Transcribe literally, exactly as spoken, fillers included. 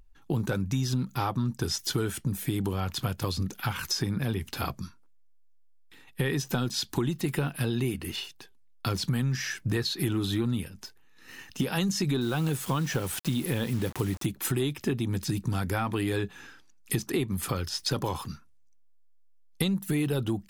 und an diesem Abend des zwölften Februar zweitausendachtzehn erlebt haben. Er ist als Politiker erledigt, als Mensch desillusioniert. Die einzige lange Freundschaft, die er in der Politik pflegte, die mit Sigmar Gabriel, ist ebenfalls zerbrochen. Entweder du